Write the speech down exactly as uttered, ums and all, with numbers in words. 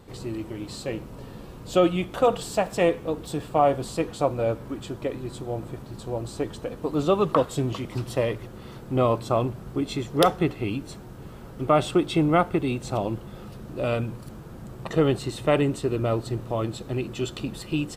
sixty degrees C. So you could set it up to five or six on there, which will get you to one fifty to one sixty, but there's other buttons you can take note on, which is rapid heat, and by switching rapid heat on, um, current is fed into the melting point and it just keeps heating